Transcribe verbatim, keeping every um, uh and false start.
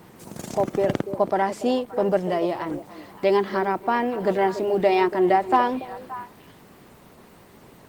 Koperasi pemberdayaan dengan harapan generasi muda yang akan datang